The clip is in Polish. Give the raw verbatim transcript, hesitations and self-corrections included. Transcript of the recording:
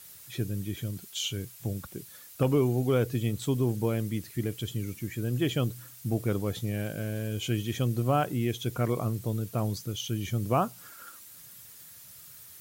siedemdziesiąt trzy punkty. To był w ogóle tydzień cudów, bo Embiid chwilę wcześniej rzucił siedemdziesiąt, Booker właśnie sześćdziesiąt dwa i jeszcze Karl Anthony Towns też sześćdziesiąt dwa.